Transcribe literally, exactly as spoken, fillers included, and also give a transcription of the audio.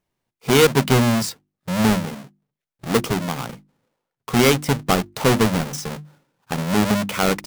Here begins Moomin, Little My, created by Tove Jansson and Moomin character